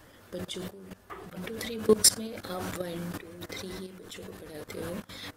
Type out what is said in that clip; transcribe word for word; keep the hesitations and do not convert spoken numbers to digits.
बच्चों को one two three books में आप वन टू थ्री ये बच्चों को पढ़ाते हो,